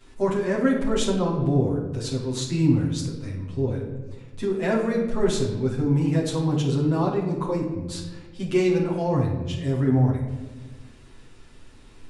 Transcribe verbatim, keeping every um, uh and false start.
or to every person on board the several steamers that they employed, to every person with whom he had so much as a nodding acquaintance, he gave an orange every morning.